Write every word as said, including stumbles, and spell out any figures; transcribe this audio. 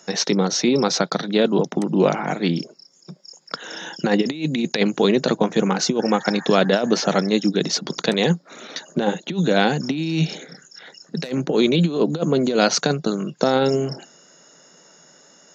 estimasi masa kerja dua puluh dua hari. Nah, jadi di Tempo ini terkonfirmasi uang makan itu ada, besarannya juga disebutkan ya. Nah, juga di Tempo ini juga menjelaskan tentang